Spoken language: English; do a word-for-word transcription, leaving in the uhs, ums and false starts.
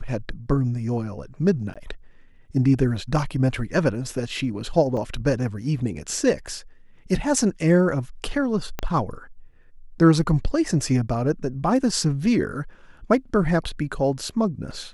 had to burn the oil at midnight. Indeed, there is documentary evidence that she was hauled off to bed every evening at six. It has an air of careless power. There is a complacency about it that by the severe might perhaps be called smugness.